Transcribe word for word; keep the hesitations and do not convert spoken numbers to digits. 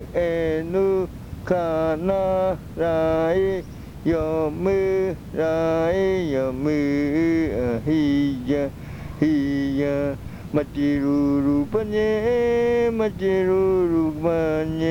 เอนุคานาไรยมือไรยมือฮิยาฮิยามัจจิรูรูปัญญมัจจิรูรูปัญญ